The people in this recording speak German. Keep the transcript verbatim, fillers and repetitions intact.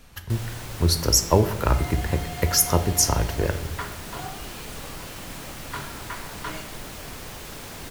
Muss das Aufgabegepäck extra bezahlt werden?